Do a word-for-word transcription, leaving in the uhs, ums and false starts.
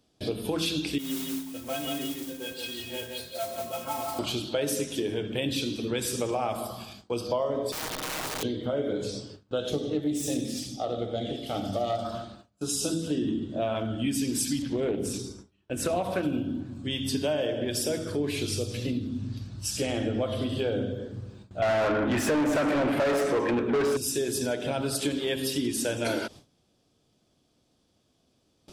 But fortunately, the money that she had from the house, which was basically her pension for the rest of her life, was borrowed during COVID. That took every cent out of her bank account by just simply um, using sweet words. And so often we today, we are so cautious of being scammed and what we hear. Um, you're selling something on Facebook and the person says, you know, can I just do an E F T? So no.